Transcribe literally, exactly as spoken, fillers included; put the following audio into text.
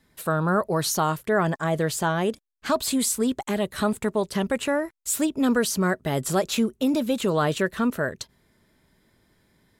Firmer or softer on either side? Helps you sleep at a comfortable temperature? Sleep Number Smart Beds let you individualize your comfort.